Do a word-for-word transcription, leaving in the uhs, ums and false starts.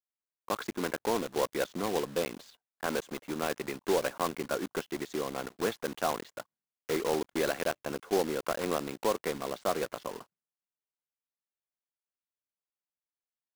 kaksikymmentäkolmevuotias Noel Baines, Hammersmith Unitedin tuore hankinta ykkösdivisioonan Western Townista, ei ollut vielä herättänyt huomiota Englannin korkeimmalla sarjatasolla.